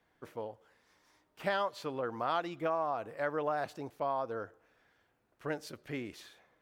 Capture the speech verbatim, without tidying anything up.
Wonderful Counselor, Mighty God, Everlasting Father, Prince of Peace.